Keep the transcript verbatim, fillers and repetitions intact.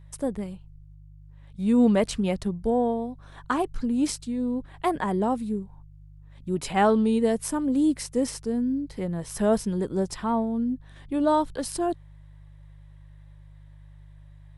Yesterday, you met me at a ball, I pleased you, and I love you. You tell me that some leagues distant, in a certain little town, you loved a certain